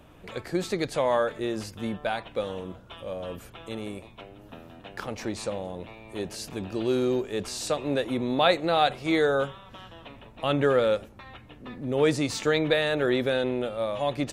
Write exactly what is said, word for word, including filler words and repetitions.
Acoustic guitar is the backbone of any country song. It's the glue. It's something that you might not hear under a noisy string band or even a honky-tonk